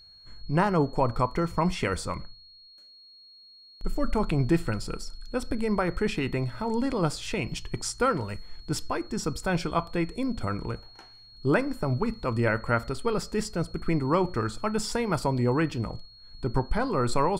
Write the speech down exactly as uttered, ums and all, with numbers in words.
Nano quadcopter from Shearson. Before talking differences, let's begin by appreciating how little has changed externally, despite the substantial update internally. Length and width of the aircraft as well as distance between the rotors are the same as on the original. The propellers are also